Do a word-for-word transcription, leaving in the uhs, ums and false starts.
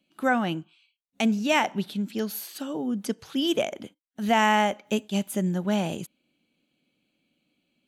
growing. And yet we can feel so depleted that it gets in the way.